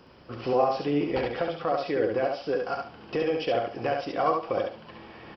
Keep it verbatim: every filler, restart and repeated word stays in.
velocity, and it comes across here. That's the uh, dead end shaft, and that's the output.